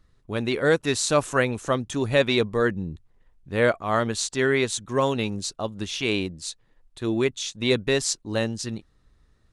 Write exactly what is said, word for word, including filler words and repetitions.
When the earth is suffering from too heavy a burden, there are mysterious groanings of the shades, to which the abyss lends an